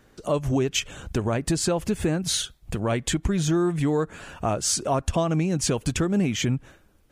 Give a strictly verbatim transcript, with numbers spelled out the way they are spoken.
of which the right to self-defense, the right to preserve your uh, autonomy and self-determination,